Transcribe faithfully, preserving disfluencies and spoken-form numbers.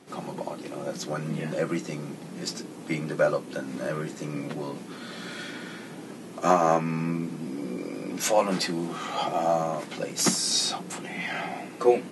come about. You know, that's when yeah. everything is being developed and everything will um, fall into uh, place, hopefully. Cool.